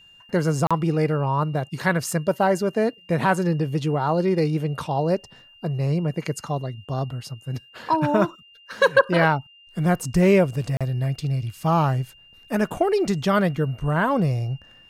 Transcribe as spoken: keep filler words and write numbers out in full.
There's a zombie later on that you kind of sympathize with it, that has an individuality. They even call it a name. I think it's called like Bub or something. Oh. Yeah. And that's Day of the Dead in nineteen eighty-five. And according to John Edgar Browning,